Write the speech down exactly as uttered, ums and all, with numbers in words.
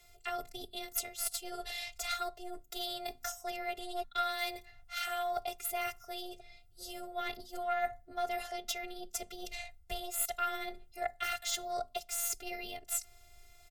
out the answers to, to help you gain clarity on how exactly you want your motherhood journey to be based on your actual experience.